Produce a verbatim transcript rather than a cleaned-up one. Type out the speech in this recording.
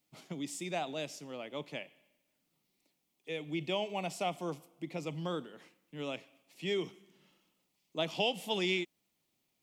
We see that list and we're like, okay, we don't want to suffer because of murder. You're like, phew. Like, hopefully